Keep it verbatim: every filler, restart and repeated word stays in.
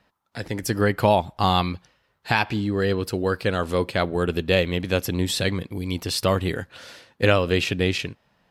I think it's a great call. Um, happy you were able to work in our vocab word of the day. Maybe that's a new segment we need to start here at Elevation Nation.